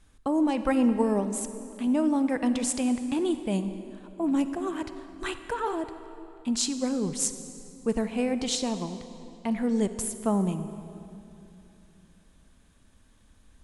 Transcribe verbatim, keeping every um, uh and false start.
Oh, my brain whirls. I no longer understand anything. Oh my God, my God. And she rose, with her hair disheveled and her lips foaming.